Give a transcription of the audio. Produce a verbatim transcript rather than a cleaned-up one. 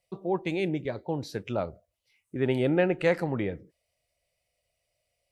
போட்டிங்க, இன்றைக்கி account settle ஆகுது. இது நீங்கள் என்னன்னு கேட்க முடியாது.